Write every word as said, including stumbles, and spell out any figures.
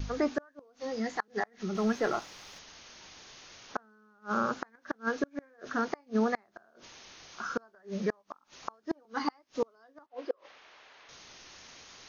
能被遮住，我现在已经想不起来是什么东西了。嗯，反正可能就是可能带牛奶的喝的饮料吧。哦，对，我们还煮了热红酒。